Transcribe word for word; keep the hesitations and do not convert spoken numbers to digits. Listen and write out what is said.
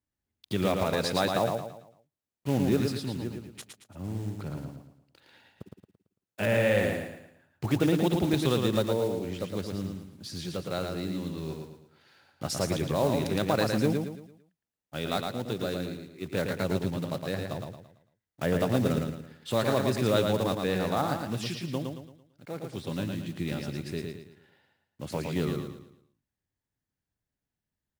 Que ele aparece lá e tal. O nome dele, esse nome dele. Oh, caramba. É. Porque também conta com a professora dele, lá igual a gente estava conversando esses dias atrás aí no, do, na saga de Brawley, ele também aparece, entendeu? Aí lá conta, lá, ele, ele pega a garota e manda pra terra e tal. Aí eu tava lembrando. Só que aquela vez que ele vai e volta na terra lá, não assisti tudo não. Aquela confusão, né, de, de criança ali, que você... Nostalgia...